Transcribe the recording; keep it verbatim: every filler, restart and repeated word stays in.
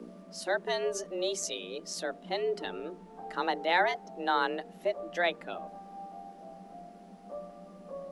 Serpens nisi serpentum commanderit non fit Draco.